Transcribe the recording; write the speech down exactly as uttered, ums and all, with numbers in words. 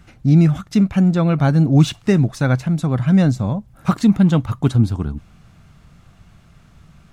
이미 확진 판정을 받은 오십 대 목사가 참석을 하면서 확진 판정 받고 참석을 해요.